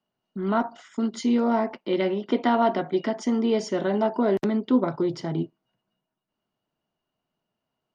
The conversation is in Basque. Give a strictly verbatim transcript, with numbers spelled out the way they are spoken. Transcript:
Map funtzioak eragiketa bat aplikatzen die zerrendako elementu bakoitzari.